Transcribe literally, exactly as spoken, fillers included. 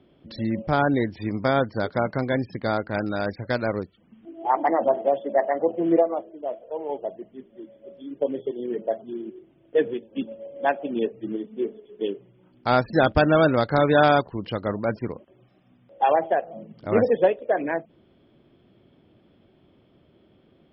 Tipane dzimba dzakakanganisika kana chakadaro? Hapana zvakasvika tangotumira mastudents all over the district kuti information iwe but every nothing has been received today. Asi hapana vanhu vakauya kutsvaga rubatsiro? Havashati. Zvaitika nhasi